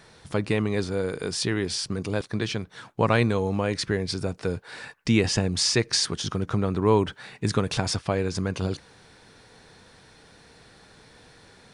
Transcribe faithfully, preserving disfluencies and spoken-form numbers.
Fight gaming is a, a serious mental health condition. What I know, my experience, is that the D S M six, which is going to come down the road, is going to classify it as a mental health